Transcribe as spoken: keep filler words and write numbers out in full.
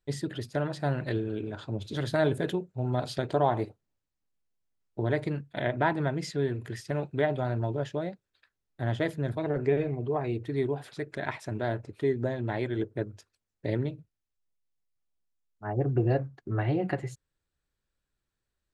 ميسي وكريستيانو مثلا ال خمستاشر سنة اللي فاتوا هم سيطروا عليها، ولكن آه، بعد ما ميسي وكريستيانو بعدوا عن الموضوع شوية، أنا شايف إن الفترة الجاية الموضوع هيبتدي يروح في سكة أحسن بقى، تبتدي تبان المعايير اللي بجد. فاهمني؟ معايير بجد، ما هي كانت